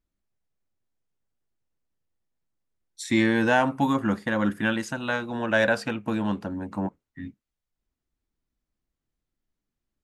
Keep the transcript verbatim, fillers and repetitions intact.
Sí, da un poco de flojera, pero al final esa es la, como la gracia del Pokémon también, como que